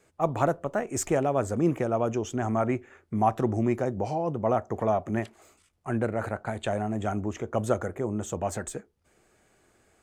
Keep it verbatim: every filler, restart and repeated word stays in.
अब भारत पता है इसके अलावा, ज़मीन के अलावा जो उसने हमारी मातृभूमि का एक बहुत बड़ा टुकड़ा अपने अंडर रख रखा है, चाइना ने जानबूझ के कब्जा करके उन्नीस सौ बासठ से,